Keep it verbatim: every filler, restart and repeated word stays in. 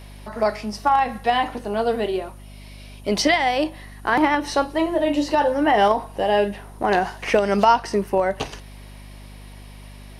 Productions five back with another video, and today I have something that I just got in the mail that I'd want to show an unboxing for.